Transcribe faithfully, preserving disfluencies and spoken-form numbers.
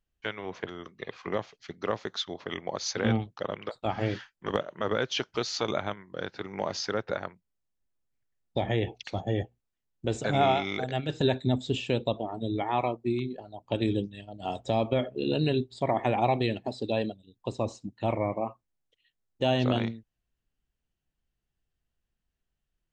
وفي الج- في الجراف- في الجرافيكس وفي المؤثرات مم. والكلام ده. صحيح. ما بق- ما بقتش القصة الأهم، بقت المؤثرات أهم. صحيح. صحيح. بس آه ال... أنا مثلك نفس الشيء طبعا. العربي أنا قليل إني أنا أتابع، لأن بصراحة العربي أنا أحس دائما القصص مكررة صحيح. دائما.